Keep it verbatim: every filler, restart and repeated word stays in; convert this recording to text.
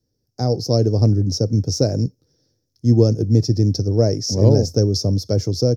outside of one hundred seven percent, you weren't admitted into the race oh. unless there was some special circumstance.